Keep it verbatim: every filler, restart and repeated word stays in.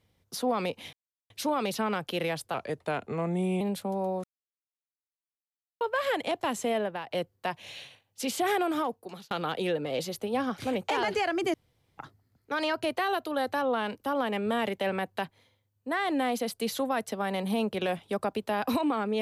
Suomi, Suomi-sanakirjasta, että no niin, suus. On vähän epäselvä, että siis sehän on haukkumasana ilmeisesti. Jaha, no niin. Täällä... En mä tiedä, miten... No niin, okei, täällä tulee tällainen, tällainen määritelmä, että näennäisesti suvaitsevainen henkilö, joka pitää omaa mieltä